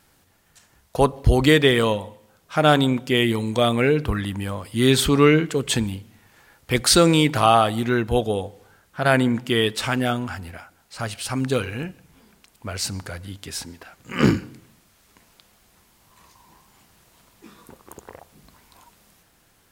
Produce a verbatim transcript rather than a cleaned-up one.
곧 보게 되어 하나님께 영광을 돌리며 예수를 쫓으니 백성이 다 이를 보고 하나님께 찬양하니라. 사십삼 절 말씀까지 읽겠습니다.